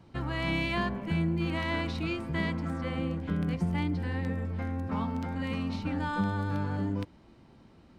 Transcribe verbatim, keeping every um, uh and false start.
Way up in the air, she's there to stay. They've sent her from the place she loves.